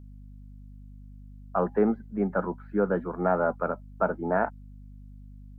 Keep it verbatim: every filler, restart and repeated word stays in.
El temps d'interrupció de jornada per per dinar